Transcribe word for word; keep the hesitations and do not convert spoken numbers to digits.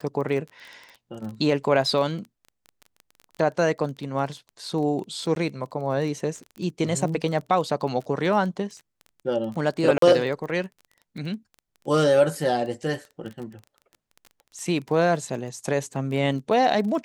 que ocurrir. Claro. Y el corazón trata de continuar su, su ritmo, como dices, y tiene esa Uh-huh. pequeña pausa, como ocurrió antes, Claro. un latido Pero de lo que puede, debería ocurrir. Ujú. puede deberse al estrés, por ejemplo. Sí, puede darse el estrés también. Puede, hay muchos